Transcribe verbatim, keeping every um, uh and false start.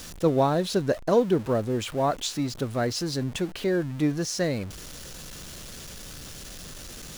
The wives of the elder brothers watched these devices and took care to do the same.